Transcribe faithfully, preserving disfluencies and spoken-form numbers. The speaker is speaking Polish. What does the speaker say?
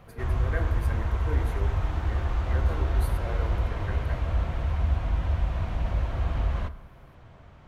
Z jednoręki zaniepokoi się opinię i otarł usta rąkiem rękami.